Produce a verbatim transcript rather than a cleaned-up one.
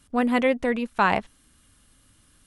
one hundred thirty-five,